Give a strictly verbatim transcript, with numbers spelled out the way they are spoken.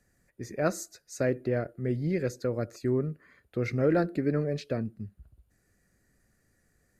ist erst seit der Meiji-Restauration durch Neulandgewinnung entstanden.